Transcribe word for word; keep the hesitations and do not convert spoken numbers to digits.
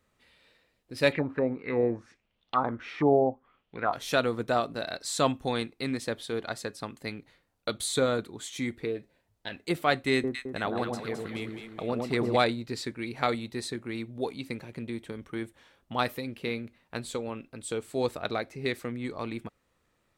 The second thing is, I'm sure, without a shadow of a doubt, that at some point in this episode I said something absurd or stupid, and if I did, then I want to hear from you. I want to hear why you disagree, how you disagree, what you think I can do to improve my thinking, and so on and so forth. I'd like to hear from you. I'll leave my